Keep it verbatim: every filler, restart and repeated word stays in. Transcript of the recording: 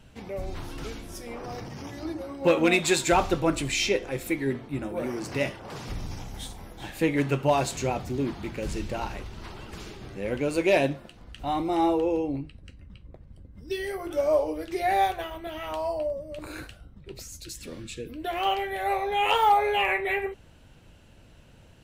No, didn't seem like you really knew. But when he just dropped a bunch of shit, I figured, you know, right. he was dead. I figured the boss dropped loot because it died. There it goes again. On my own. There we go again on my own. Oops, just throwing shit. No, no, no, no, no, no.